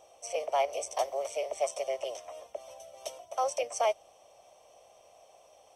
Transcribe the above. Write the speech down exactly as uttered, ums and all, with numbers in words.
Film beim Istanbul Film Festival ging. Aus den Zeit